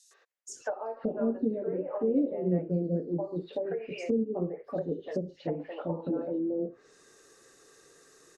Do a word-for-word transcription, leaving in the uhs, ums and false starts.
So item number three on the agenda is response to previous public question taken online.